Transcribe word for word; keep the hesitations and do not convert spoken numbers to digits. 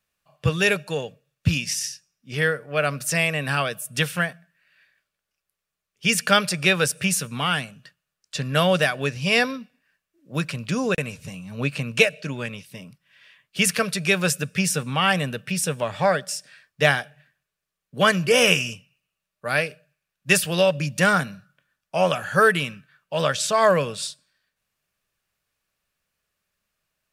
political peace. You hear what I'm saying and how it's different? He's come to give us peace of mind, to know that with him, we can do anything and we can get through anything. He's come to give us the peace of mind and the peace of our hearts that one day, right, this will all be done. All our hurting, all our sorrows,